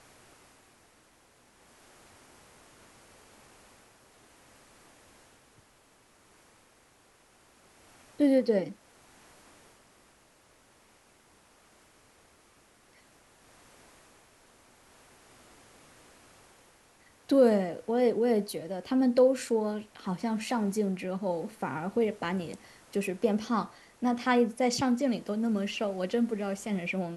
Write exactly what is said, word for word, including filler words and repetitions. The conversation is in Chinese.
对对对。对，我也我也觉得，他们都说好像上镜之后反而会把你就是变胖，那他在上镜里都那么瘦，我真不知道现实生活